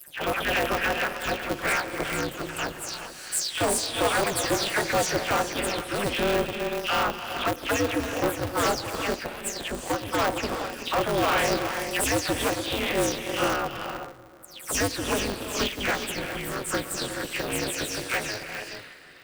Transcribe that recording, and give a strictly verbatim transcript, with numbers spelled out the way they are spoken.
Otherwise,